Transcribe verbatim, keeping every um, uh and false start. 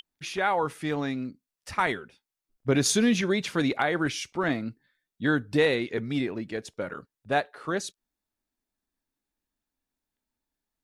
shower feeling tired. But as soon as you reach for the Irish Spring, your day immediately gets better. That crisp